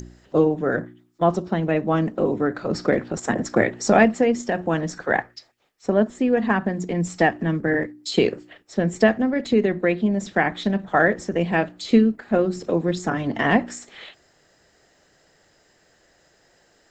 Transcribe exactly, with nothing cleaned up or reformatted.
over multiplying by one over cos squared plus sine squared. So I'd say step one is correct. So let's see what happens in step number two. So in step number two, they're breaking this fraction apart. So they have two cos over sine x.